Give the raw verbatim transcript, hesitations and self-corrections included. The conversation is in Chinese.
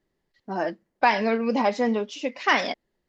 呃，办一个入台证就去看一眼。